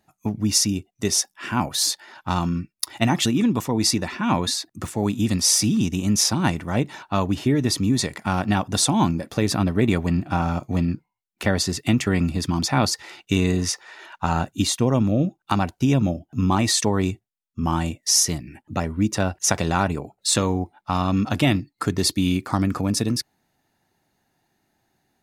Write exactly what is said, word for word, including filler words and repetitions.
we see this house. Um, and actually, even before we see the house, before we even see the inside, right, uh, we hear this music. Uh, now, the song that plays on the radio when uh, when Karras is entering his mom's house is uh, Historia mo, amartia mo, My Story, My Sin, by Rita Sakellariou. So, um, again, could this be Carmen coincidence?